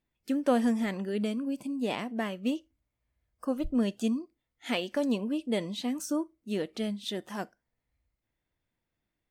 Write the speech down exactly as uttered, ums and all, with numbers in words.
Chúng tôi hân hạnh gửi đến quý thính giả bài viết covid mười chín, hãy có những quyết định sáng suốt dựa trên sự thật.